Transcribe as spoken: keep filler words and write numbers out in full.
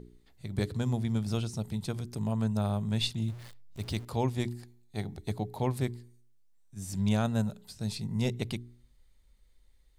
Jakby jak my mówimy wzorzec napięciowy, to mamy na myśli jakiekolwiek, jakby, jakąkolwiek zmianę, w sensie nie, jakie,